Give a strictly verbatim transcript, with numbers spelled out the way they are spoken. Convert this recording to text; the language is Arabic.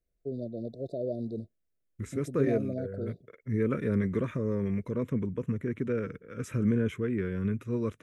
مضغوطة أوي عندنا. بس يا انتوا اسطى، الدنيا هي عاملة معاكوا ال- إيه؟ هي لا يعني الجراحة مقارنة بالبطنة كده كده أسهل منها شوية. يعني أنت تقدر